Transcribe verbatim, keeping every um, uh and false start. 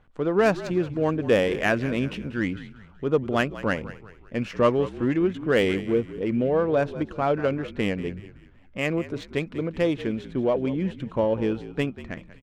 For the rest, he is born today, as in ancient Greece, with a blank brain, and struggles through to his grave with a more or less beclouded understanding, and with distinct limitations to what we used to call his think tank.